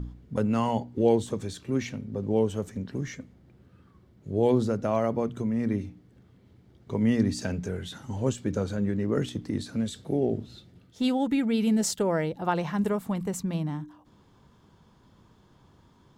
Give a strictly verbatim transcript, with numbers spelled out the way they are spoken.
but not walls of exclusion, but walls of inclusion. Walls that are about community, community centers, and hospitals, and universities, and schools. He will be reading the story of Alejandro Fuentes Mena,